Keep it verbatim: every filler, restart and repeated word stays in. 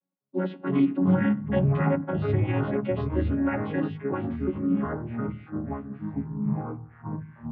L'esperit prendrà passeig aquestes imatges.